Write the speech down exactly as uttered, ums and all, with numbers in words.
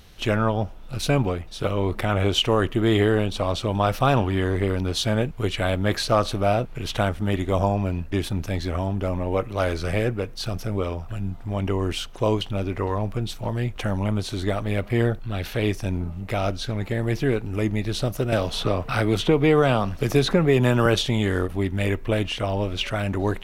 General Assembly. So kind of historic to be here. It's also my final year here in the Senate, which I have mixed thoughts about, but it's time for me to go home and do some things at home. Don't know what lies ahead, but something will. When one door's closed, another door opens for me. Term limits has got me up here. My faith in God's going to carry me through it and lead me to something else. So I will still be around. But this is going to be an interesting year. We've made a pledge to all of us trying to work